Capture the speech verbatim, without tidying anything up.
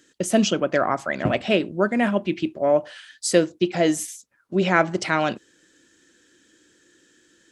essentially what they're offering. They're like, hey, we're going to help you people. So because we have the talent,